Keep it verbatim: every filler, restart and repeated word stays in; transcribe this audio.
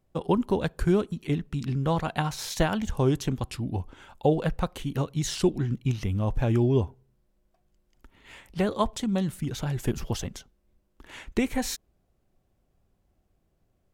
at undgå at køre i elbilen, når der er særligt høje temperaturer, og at parkere i solen i længere perioder. Lad op til mellem firs og halvfems procent. Det kan